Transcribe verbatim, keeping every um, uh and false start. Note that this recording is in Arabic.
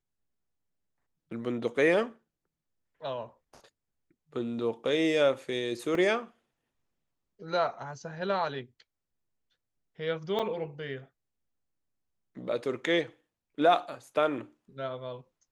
البندقية. اه. بندقية في سوريا. لا، هسهلها عليك. هي في دول أوروبية. يبقى تركيا. لا استنى. لا، غلط.